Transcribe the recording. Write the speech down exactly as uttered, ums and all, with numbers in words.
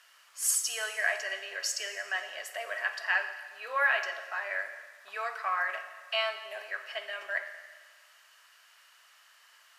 steal your identity or steal your money is they would have to have your identifier, your card, and know your PIN number.